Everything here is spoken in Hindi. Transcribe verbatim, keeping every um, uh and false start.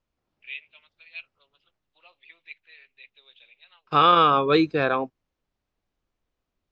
ट्रेन का मतलब यार अ, मतलब पूरा व्यू देखते देखते हुए चलेंगे ना हम लोग। हाँ वही कह रहा हूँ।